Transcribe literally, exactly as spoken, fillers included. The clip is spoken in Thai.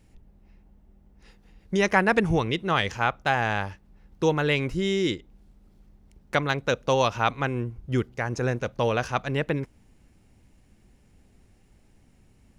มีอาการน่าเป็นห่วงนิดหน่อยครับแต่ตัวมะเร็งที่กำลังเติบโตครับมันหยุดการเจริญเติบโตแล้วครับอันนี้เป็น